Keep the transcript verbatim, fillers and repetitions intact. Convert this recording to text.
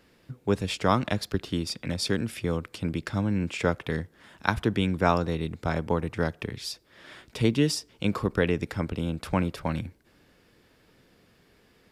with a strong expertise in a certain field can become an instructor after being validated by a board of directors. Tejas incorporated the company in twenty twenty.